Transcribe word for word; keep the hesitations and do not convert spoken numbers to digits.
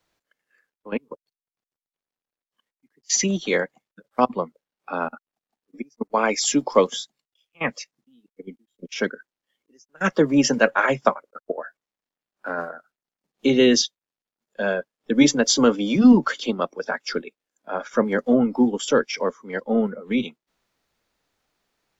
language. You could see here the problem, uh, the reason why sucrose can't be a reducing sugar. It is not the reason that I thought before. Uh, it is uh, the reason that some of you came up with, actually, uh, from your own Google search or from your own uh, reading.